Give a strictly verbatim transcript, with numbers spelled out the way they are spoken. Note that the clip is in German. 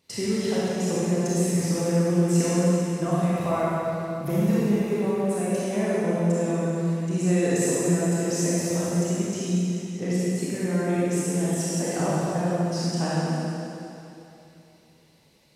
Natürlich hat die sogenannte sexuelle Revolution noch ein paar Wendungen genommen seither und ähm, diese sogenannte Sex Positivity der siebziger Jahre ist in letzter Zeit auch ähm, zum Teil